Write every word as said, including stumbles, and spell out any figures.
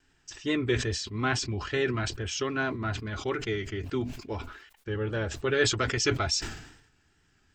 cien veces más mujer, más persona, más mejor que, que tú. Oh, de verdad, por eso, para que sepas.